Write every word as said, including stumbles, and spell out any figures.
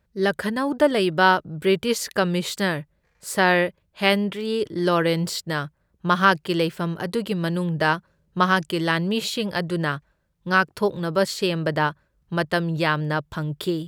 ꯂꯈꯅꯧꯗ ꯂꯩꯕ British commissioner sir Henry ꯂꯣꯔꯦꯟꯁꯅ ꯃꯍꯥꯛꯀꯤ ꯂꯩꯐꯝ ꯑꯗꯨꯒꯤ ꯃꯅꯨꯡꯗ ꯃꯍꯥꯛꯀꯤ ꯂꯥꯟꯃꯤꯁꯤꯡ ꯑꯗꯨꯅ ꯉꯥꯛꯊꯣꯛꯅꯕ ꯁꯦꯝꯕꯗ ꯃꯇꯝ ꯌꯥꯝꯅ ꯐꯪꯈꯤ꯫